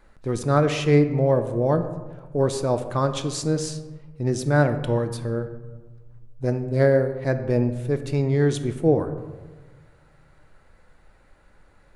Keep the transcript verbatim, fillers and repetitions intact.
There was not a shade more of warmth or self-consciousness in his manner towards her than there had been fifteen years before.